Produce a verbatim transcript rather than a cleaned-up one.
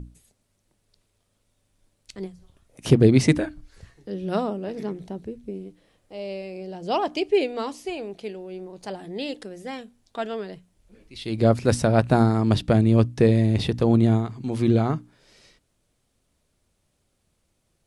אני אעזור. כבייביסיטר? לא, לא הקדמת, פיפי. לעזור לה, טיפים, מה עושים? כאילו, היא רוצה להעניק וזה, כל דבר מלא. שהגבת לשרת המשפעניות שטעוניה מובילה.